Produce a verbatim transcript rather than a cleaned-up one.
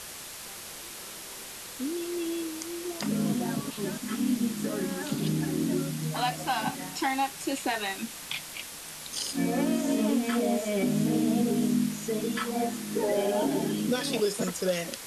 Alexa, turn up to seven. Now she listening to that.